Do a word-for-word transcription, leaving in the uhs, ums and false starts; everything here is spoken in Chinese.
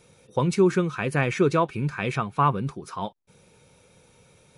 黄秋生还在社交平台上发文吐槽。